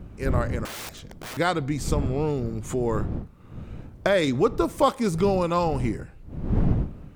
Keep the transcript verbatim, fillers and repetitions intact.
in our interaction. Got to be some room for, hey, what the fuck is going on here?